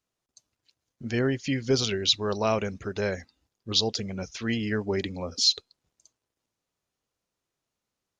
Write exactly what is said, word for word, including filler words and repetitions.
Very few visitors were allowed in per day, resulting in a three-year waiting list.